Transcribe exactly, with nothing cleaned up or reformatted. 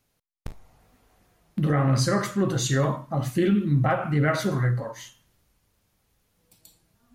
Durant la seva explotació, el film bat diversos rècords.